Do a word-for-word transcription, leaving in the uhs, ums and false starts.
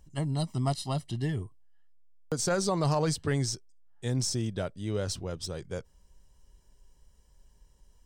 There's nothing much left to do. It says on the Holly Springs N C dot U S website that